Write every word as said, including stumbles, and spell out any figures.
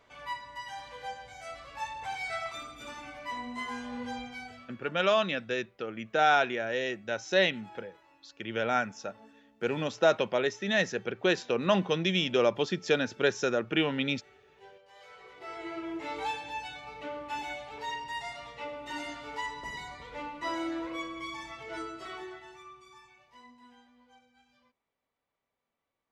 Sempre Meloni ha detto: l'Italia è da sempre, scrive Lanza, per uno Stato palestinese, per questo non condivido la posizione espressa dal primo ministro.